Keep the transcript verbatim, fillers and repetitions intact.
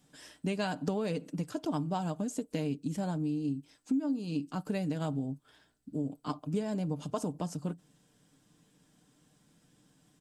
내가 너의 내 카톡 안 봐라고 했을 때 이 사람이 분명히 아 그래 내가 뭐 뭐 아 미안해 뭐 바빠서 못 봤어 그렇게